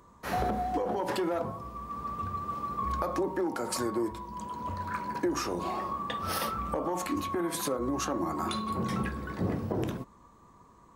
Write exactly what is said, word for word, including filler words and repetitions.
Поповкина отлупил как следует и ушел. Поповкин теперь официально у шамана.